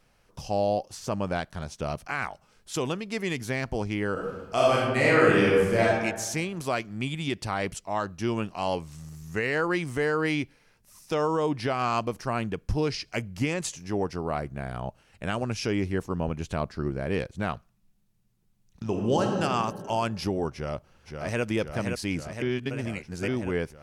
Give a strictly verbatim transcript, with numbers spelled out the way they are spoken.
call some of that kind of stuff out. So let me give you an example here of a narrative that it seems like media types are doing a very, very thorough job of trying to push against Georgia right now. And I want to show you here for a moment just how true that is. Now, the one knock on Georgia ahead of the upcoming season has to do with